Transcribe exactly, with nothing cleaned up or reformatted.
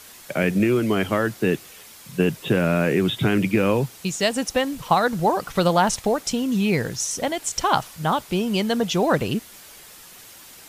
I knew in my heart that that uh, it was time to go. He says it's been hard work for the last fourteen years, and it's tough not being in the majority.